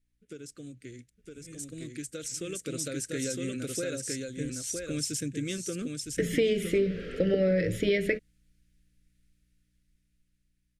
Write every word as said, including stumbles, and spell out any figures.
pero es como que, pero es como, es como que, que estás solo, pero sabes que hay alguien solo, afuera, sabes que hay alguien es afuera. Como ese sentimiento, ¿no? Como ese sentimiento, sí, sí, como sí, ese